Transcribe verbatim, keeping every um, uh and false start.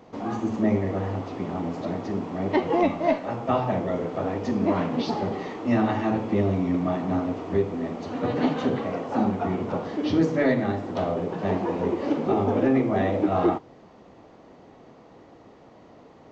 This is Megan, I have to be honest, I didn't write it. I thought I wrote it, but I didn't write it. So, yeah, I had a feeling you might not have written it, but that's okay, it sounded beautiful. She was very nice about it, thankfully. Um, but anyway, uh,